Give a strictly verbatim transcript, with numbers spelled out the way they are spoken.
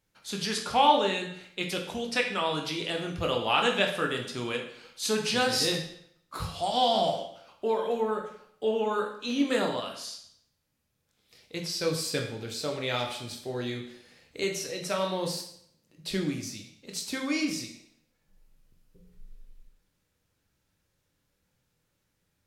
So just call in. It's a cool technology. Evan put a lot of effort into it. So just call or or or email us. It's so simple. There's so many options for you. It's it's almost too easy. It's too easy.